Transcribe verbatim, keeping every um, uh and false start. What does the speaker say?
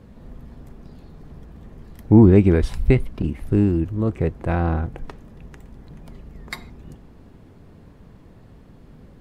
Ooh, they give us fifty food. Look at that.